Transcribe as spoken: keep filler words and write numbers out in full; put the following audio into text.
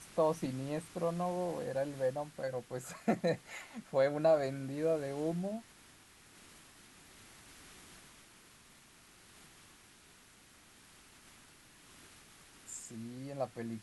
todo siniestro, ¿no? Era el Venom, pero pues fue una vendida de humo. Sí, en la película